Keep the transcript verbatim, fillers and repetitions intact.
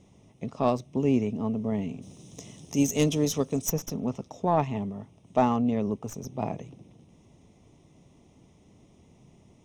and caused bleeding on the brain. These injuries were consistent with a claw hammer found near Lucas's body.